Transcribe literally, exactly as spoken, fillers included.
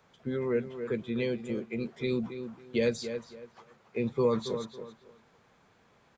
Spirit continued to include jazz influences.